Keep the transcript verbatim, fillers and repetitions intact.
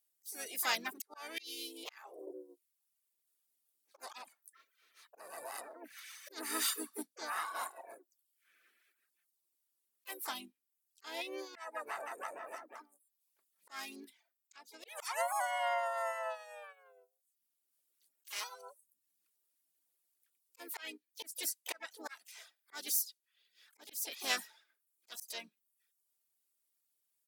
inflammatory. I'm fine. I'm fine. Absolutely. I'm fine. Just, just go back to work. I'll just, I'll just sit here, dusting.